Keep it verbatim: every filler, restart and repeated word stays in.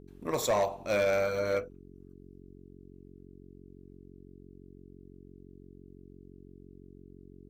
Non lo so, eh...